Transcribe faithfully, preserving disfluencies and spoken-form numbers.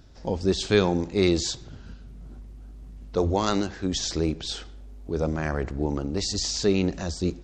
of this film is the one who sleeps with a married woman. This is seen as the